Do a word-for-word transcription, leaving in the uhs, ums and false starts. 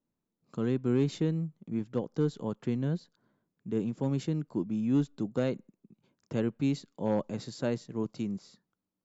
collaboration with doctors or trainers, the information could be used to guide therapies or exercise routines